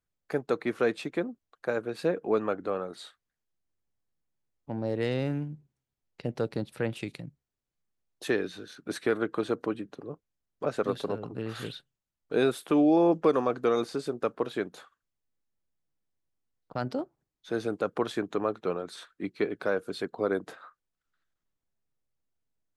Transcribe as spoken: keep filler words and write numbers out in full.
Kentucky Fried Chicken, K F C o en McDonald's. Comer en Kentucky Fried Chicken. Sí, es, es, es que es rico ese pollito, ¿no? Hace rato no Está como. delicioso. Estuvo, bueno, McDonald's sesenta por ciento. ¿Cuánto? Sesenta por ciento McDonald's y que K F C cuarenta.